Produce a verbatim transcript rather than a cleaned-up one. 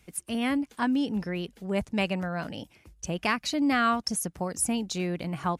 It's and a meet and greet with Megan Moroney. Take action now to support Saint Jude and help